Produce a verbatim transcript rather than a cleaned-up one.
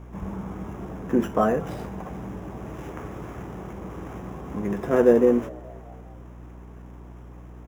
two spires. I'm going to tie that in